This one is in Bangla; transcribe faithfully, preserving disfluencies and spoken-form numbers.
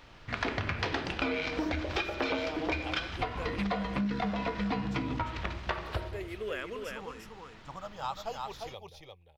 এলো এমন সময় যখন আমি আশাই করছিলাম না।